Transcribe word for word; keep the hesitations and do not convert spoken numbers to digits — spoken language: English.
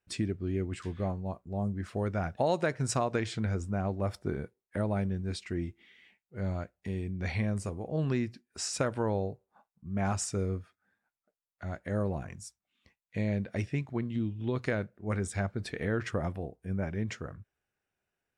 T W A, which were gone lo- long before that. All of that consolidation has now left the airline industry uh, in the hands of only several massive uh, airlines. And I think when you look at what has happened to air travel in that interim,